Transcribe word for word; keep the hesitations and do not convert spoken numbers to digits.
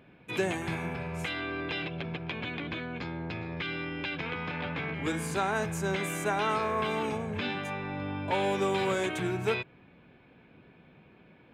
dance with sights and sounds all the way to the